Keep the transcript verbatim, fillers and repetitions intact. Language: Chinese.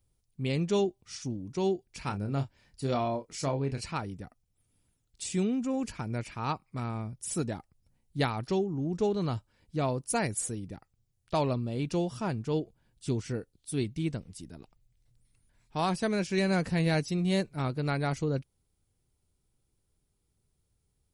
绵州、蜀州产的呢就要稍微的差一点，琼州产的茶啊次点，雅州、泸州的呢要再次一点，到了梅州、汉州就是最低等级的了。好啊，下面的时间呢，看一下今天啊跟大家说的